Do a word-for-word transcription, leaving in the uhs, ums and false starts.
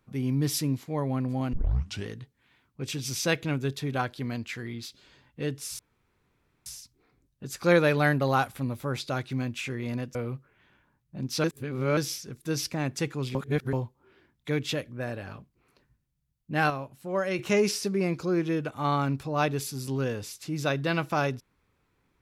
the Missing four one one did, which is the second of the two documentaries. It's it's clear they learned a lot from the first documentary, and it and so if it was if this kind of tickles you, go check that out. Now, for a case to be included on Paulides' list, he's identified